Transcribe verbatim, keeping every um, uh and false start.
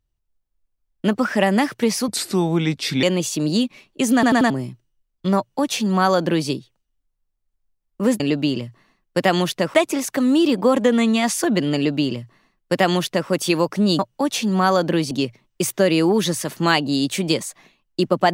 На похоронах присутствовали члены семьи и знакомые, но очень мало друзей. Вы любили, потому что в издательском мире Гордона не особенно любили, потому что хоть его книги, но очень мало друзей, истории ужасов, магии и чудес, и попадали